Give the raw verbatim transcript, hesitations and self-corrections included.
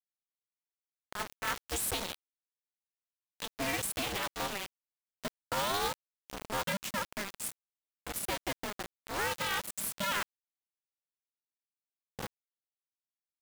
I'll have to sing it. And understand that moment, the old mother truckers who said that there were four laps to stop.